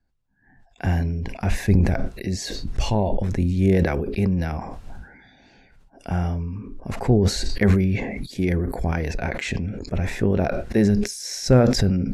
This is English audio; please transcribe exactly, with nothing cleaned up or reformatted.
And I think that is part of the year that we're in now. Um, of course, every year requires action, but I feel that there's a certain